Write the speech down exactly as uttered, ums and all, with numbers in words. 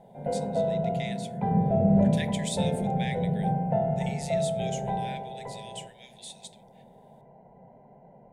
toxins lead to cancer. Protect yourself with MagnaGrip, the easiest, most reliable exhaust removal system.